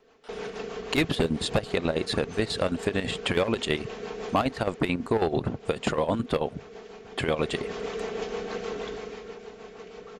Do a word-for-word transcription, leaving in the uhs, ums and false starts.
Gibson speculates that this unfinished trilogy might have been called the Toronto trilogy.